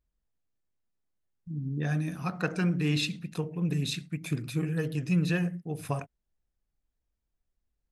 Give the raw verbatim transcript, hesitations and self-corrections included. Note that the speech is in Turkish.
Yani hakikaten değişik bir toplum, değişik bir kültüre gidince o fark